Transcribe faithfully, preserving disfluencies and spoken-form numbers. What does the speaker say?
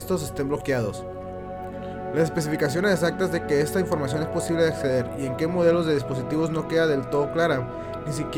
estos estén bloqueados. Las especificaciones exactas de que esta información es posible de acceder y en qué modelos de dispositivos no queda del todo clara, ni siquiera